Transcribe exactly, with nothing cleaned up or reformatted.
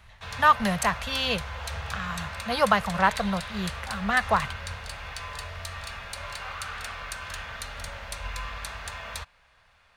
นอกเหนือจากที่นโยบายของรัฐกำหนดอีกมากกว่า